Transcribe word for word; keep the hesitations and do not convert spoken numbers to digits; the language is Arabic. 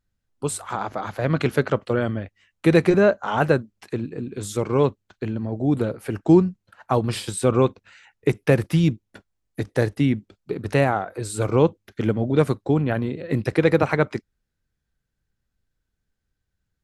بص هف- هفهمك الفكره بطريقه ما. كده كده عدد ال- ال- الذرات اللي موجوده في الكون، او مش الذرات، الترتيب الترتيب بتاع الذرات اللي موجوده في الكون. يعني انت كده كده حاجه